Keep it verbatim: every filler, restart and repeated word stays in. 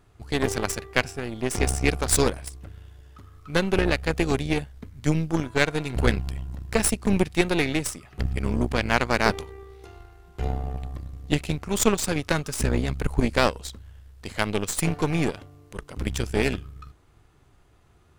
mujeres al acercarse a la iglesia a ciertas horas, dándole la categoría de un vulgar delincuente, casi convirtiendo a la iglesia en un lupanar barato. Y es que incluso los habitantes se veían perjudicados, dejándolos sin comida por caprichos de él.